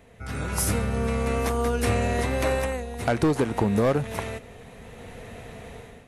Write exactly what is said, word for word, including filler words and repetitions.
Altos del Cóndor.